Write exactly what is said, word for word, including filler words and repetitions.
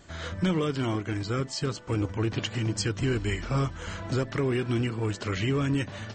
Nevladina organizacija spoljnopolitičke inicijative B i H, zapravo jedno njihovo istraživanje